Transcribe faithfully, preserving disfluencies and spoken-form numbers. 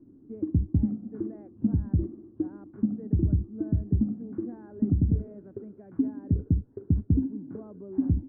Shit, extra-lack polish, the opposite of what's learned in two college years. I think I got it. I think we bubbling.